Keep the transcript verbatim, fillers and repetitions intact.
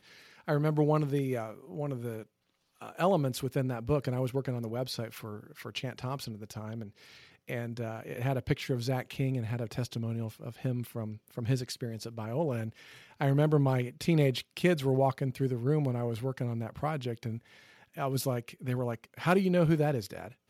I remember one of the uh, one of the uh, elements within that book, and I was working on the website for for Chant Thompson at the time, and and uh, it had a picture of Zach King and had a testimonial of, of him from from his experience at Biola. And I remember my teenage kids were walking through the room when I was working on that project, and I was like, they were like, "How do you know who that is, Dad?"